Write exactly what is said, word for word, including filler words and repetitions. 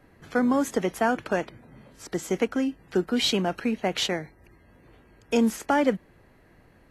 for most of its output, specifically Fukushima Prefecture. In spite of